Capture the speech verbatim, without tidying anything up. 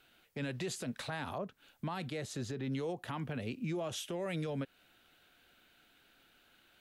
in a distant cloud, my guess is that in your company, you are storing your